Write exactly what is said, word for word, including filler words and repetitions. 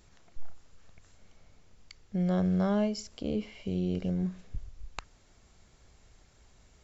нанайский фильм